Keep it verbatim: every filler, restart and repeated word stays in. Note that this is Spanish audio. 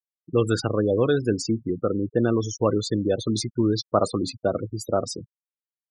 Los desarrolladores del sitio permiten a los usuarios enviar solicitudes para solicitar registrarse.